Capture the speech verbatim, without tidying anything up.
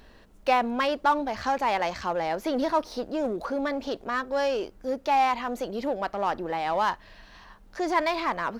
แกไม่ต้องไปเข้าใจอะไรเขาแล้วสิ่งที่เขาคิดอยู่คือมันผิดมากเว้ยคือแกทำสิ่งที่ถูกมาตลอดอยู่แล้วอะคือฉันในฐานะ